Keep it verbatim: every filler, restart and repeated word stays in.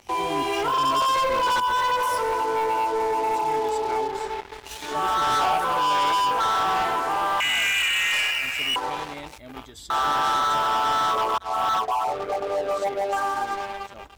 And we just sit there. So